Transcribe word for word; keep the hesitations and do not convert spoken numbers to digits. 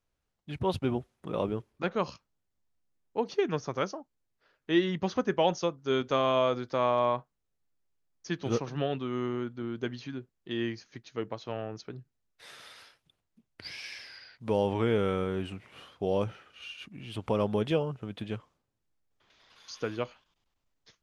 J'y pense, mais bon, on verra bien. D'accord. Ok, non, c'est intéressant. Et ils pensent quoi tes parents de ça, de ta, de ta, tu sais, ton Bah, changement de, de, d'habitude et fait que tu vas partir en Espagne? bah, en vrai, euh, ils ont... ouais, ils ont pas leur mot à dire, hein, j'ai envie de te dire. C'est-à-dire?